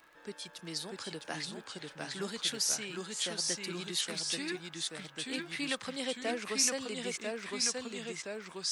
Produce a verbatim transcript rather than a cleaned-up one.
petite maison petite près de Paris, maison, près de Paris. Le rez-de-chaussée sert d'atelier de sculpture, et puis le premier étage recèle les